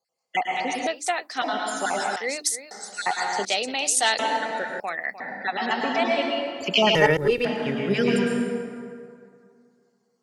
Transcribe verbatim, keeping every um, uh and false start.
at facebook.com slash groups at Today May Suck Comfort Corner. Have a happy day. Together, we make you real.